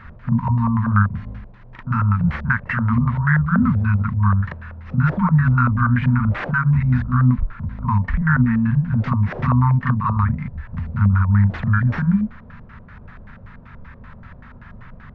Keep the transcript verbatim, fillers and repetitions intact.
This one is a version of seventies group called Pyramid and some Spelunker Body. And that makes sense.